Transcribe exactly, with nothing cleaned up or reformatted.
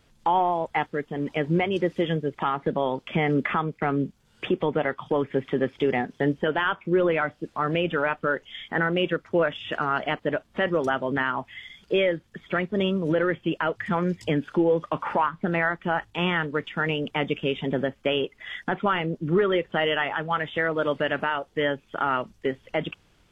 all efforts and as many decisions as possible can come from people that are closest to the students. And so that's really our our major effort and our major push uh, at the federal level now is strengthening literacy outcomes in schools across America and returning education to the state. That's why I'm really excited. I, I want to share a little bit about this uh, this education